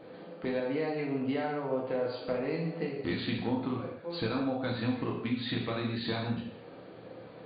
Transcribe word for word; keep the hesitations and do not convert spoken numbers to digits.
Esse encontro será uma ocasião propícia para iniciar um diálogo.